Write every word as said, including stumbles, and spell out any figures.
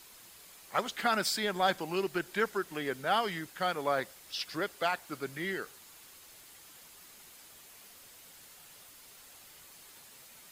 I was kind of seeing life a little bit differently, and now you've kind of like stripped back to the near.